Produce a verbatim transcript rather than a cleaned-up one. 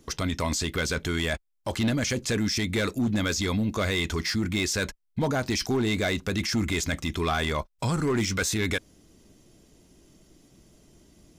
mostani tanszékvezetője, aki nemes egyszerűséggel úgy nevezi a munkahelyét, hogy sürgészet, magát és kollégáit pedig sürgésznek titulálja. Arról is beszélget,